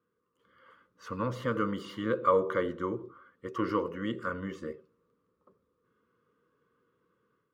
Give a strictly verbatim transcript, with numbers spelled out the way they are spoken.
Son ancien domicile à Hokkaidō est aujourd'hui un musée.